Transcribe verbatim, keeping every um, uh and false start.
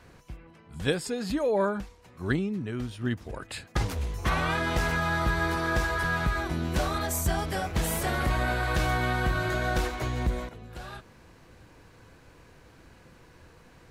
This is your Green News Report. I'm gonna soak up the sun.